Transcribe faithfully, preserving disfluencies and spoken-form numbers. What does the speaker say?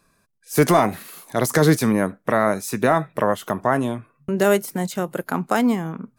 Светлана, расскажите мне про себя, про вашу компанию. Давайте сначала про компанию.